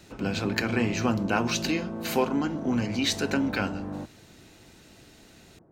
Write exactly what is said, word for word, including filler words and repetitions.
Les al carrer Joan d'Àustria formen una llista tancada.